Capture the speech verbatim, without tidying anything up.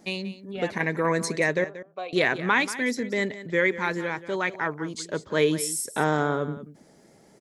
Yeah. but kind of growing together. But yeah, my experience has been very positive. I feel like I reached a place um